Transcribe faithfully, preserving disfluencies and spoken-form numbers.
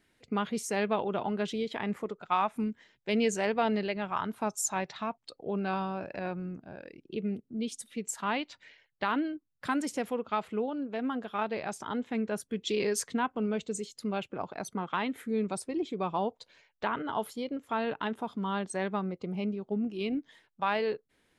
Mache ich selber oder engagiere ich einen Fotografen? Wenn ihr selber eine längere Anfahrtszeit habt oder ähm, eben nicht so viel Zeit, dann kann sich der Fotograf lohnen, wenn man gerade erst anfängt, das Budget ist knapp und möchte sich zum Beispiel auch erstmal reinfühlen, was will ich überhaupt, dann auf jeden Fall einfach mal selber mit dem Handy rumgehen, weil